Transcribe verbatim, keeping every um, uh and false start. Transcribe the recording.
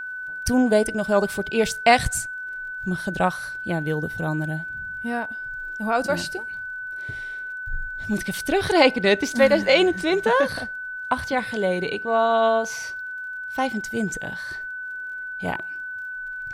toen weet ik nog wel dat ik voor het eerst echt mijn gedrag ja, wilde veranderen. Ja. Hoe oud was ja. je toen? Moet ik even terugrekenen. Het is twintig eenentwintig. Acht jaar geleden. Ik was vijfentwintig. Ja.